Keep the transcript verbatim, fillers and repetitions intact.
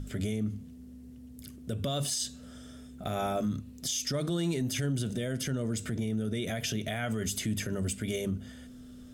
for game. The Buffs um, struggling in terms of their turnovers per game, though they actually average two turnovers per game.